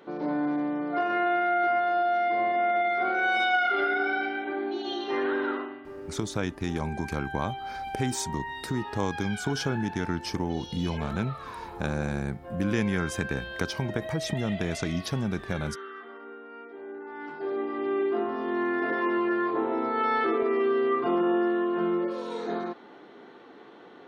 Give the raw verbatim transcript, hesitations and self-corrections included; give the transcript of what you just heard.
소사이티의 연구 결과 페이스북, 트위터 등 소셜미디어를 주로 이용하는 에, 밀레니얼 세대, 그러니까 천구백팔십 년대에서 이천 년대 태어난